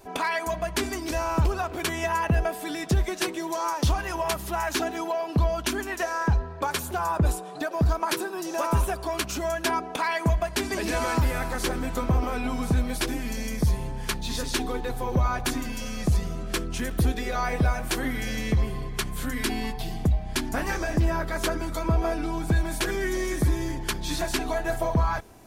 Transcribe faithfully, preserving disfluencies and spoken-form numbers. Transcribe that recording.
Pie what but didn't ya? Pull up in the yard and I feel it jiggy jiggy wide. Shorty won't fly, shorty won't go Trinidad. Backstabbers, they won't come out in you know. What is the control now? Pie what but didn't ya? And then I can say me come mama losing me steezy. She said she go there for what easy. Trip to the island, free me, freaky. And then I can say me come mama losing me steezy. She said she go there for what